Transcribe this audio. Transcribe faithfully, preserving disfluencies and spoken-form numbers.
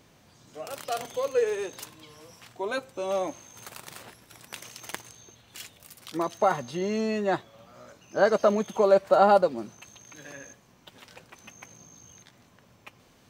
Agora tá no colete. Coletão. Uma pardinha. A égua tá muito coletada, mano.